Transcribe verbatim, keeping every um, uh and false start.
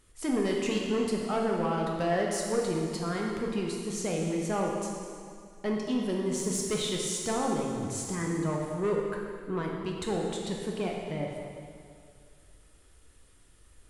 Similar treatment of other wild birds would in time produce the same result, and even the suspicious starling standoff rook might be taught to forget their